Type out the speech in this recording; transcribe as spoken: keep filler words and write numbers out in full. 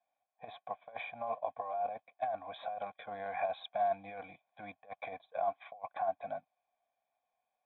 His professional, operatic, and recital career has spanned nearly three decades on four continents.